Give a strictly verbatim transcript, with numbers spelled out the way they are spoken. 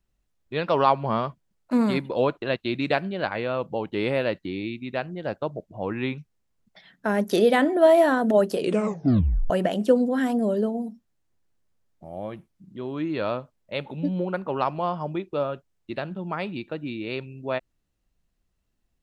Đi đánh cầu lông hả? Chị Ừ. ủa là chị đi đánh với lại ờ, bồ chị hay là chị đi đánh với lại có một hội riêng? À, chị đi đánh với ờ, bồ chị rồi. Ừ. Hội bạn chung của hai người luôn. Ồ, vui vậy. Em cũng muốn đánh cầu lông á, không biết ờ, chị đánh thứ mấy gì, có gì em qua